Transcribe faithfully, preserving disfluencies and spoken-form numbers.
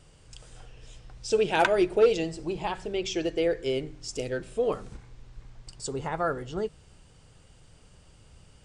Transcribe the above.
So we have our equations. We have to make sure that they are in standard form. So we have our original